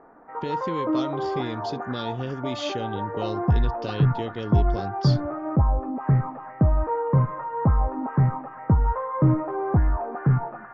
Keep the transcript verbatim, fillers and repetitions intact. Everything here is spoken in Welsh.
Beth yw ei barn chi am sut mae heddweision yn gweld unedau yn diogelu plant?